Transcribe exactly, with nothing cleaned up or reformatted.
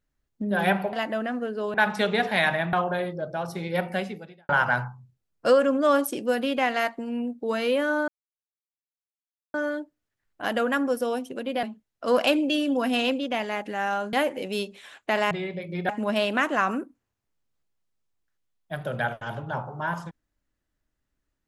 Ừ. Giờ em cũng Là đầu năm vừa rồi. đang chưa biết hè này em đâu đây, đợt đó chị em thấy chị vừa đi Đà Lạt à? Ừ đúng rồi, chị vừa đi Đà Lạt ừ, cuối ờ, ờ, đầu năm vừa rồi chị vừa đi Đà Lạt. Ừ em đi mùa hè em đi Đà Lạt là đấy, tại vì Đà Lạt Đi định đi đâu? mùa hè mát lắm. Em tưởng Đà Lạt lúc nào cũng mát.